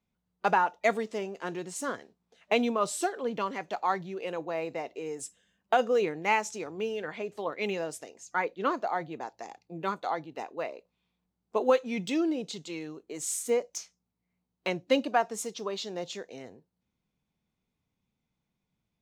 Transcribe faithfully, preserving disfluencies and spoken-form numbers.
about everything under the sun. And you most certainly don't have to argue in a way that is ugly or nasty or mean or hateful or any of those things, right? You don't have to argue about that. You don't have to argue that way. But what you do need to do is sit and think about the situation that you're in.